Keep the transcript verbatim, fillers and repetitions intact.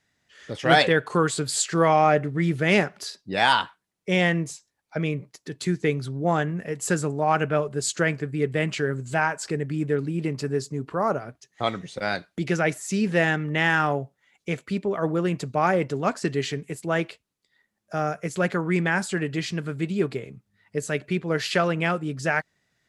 That's right. With their Curse of Strahd revamped. Yeah. And I mean, t- two things. One, it says a lot about the strength of the adventure if that's going to be their lead into this new product. one hundred percent. Because I see them now, if people are willing to buy a deluxe edition, it's like uh, it's like a remastered edition of a video game. It's like people are shelling out the exact